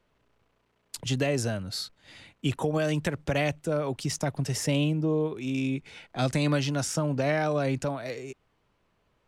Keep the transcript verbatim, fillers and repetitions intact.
de dez anos. E como ela interpreta o que está acontecendo, e ela tem a imaginação dela, então... É,